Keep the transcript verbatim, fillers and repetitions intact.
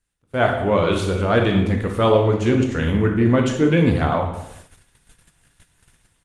The fact was that I didn't think a fellow with Jim's training would be much good anyhow.